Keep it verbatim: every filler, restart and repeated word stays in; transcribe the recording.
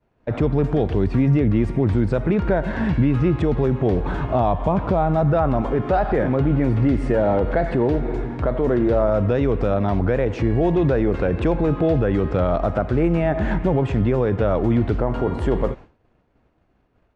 Теплый пол, то есть везде, где используется плитка, везде теплый пол. А пока на данном этапе мы видим здесь а, котел, который а, дает а, нам горячую воду, дает а, теплый пол, дает а, отопление, ну, в общем, делает а, уют и комфорт. Все.